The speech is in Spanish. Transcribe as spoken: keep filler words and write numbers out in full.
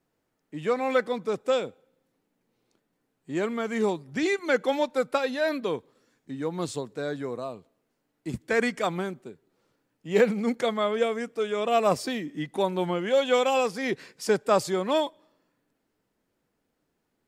Y yo no le contesté. Y él me dijo, dime cómo te está yendo. Y yo me solté a llorar, histéricamente. Y él nunca me había visto llorar así. Y cuando me vio llorar así, se estacionó.